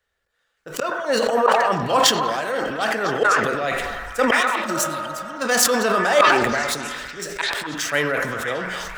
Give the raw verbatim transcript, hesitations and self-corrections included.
The third one is almost unwatchable. I don't like it at all, but like, it's a masterpiece. It's one of the best films ever made in comparison to this absolute train wreck of a film.